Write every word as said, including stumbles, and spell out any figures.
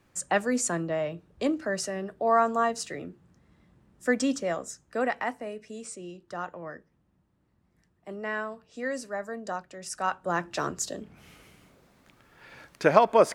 every Sunday, in person or on live stream. For details, go to f a p c dot org. And now, here is Reverend Doctor Scott Black Johnston. To help us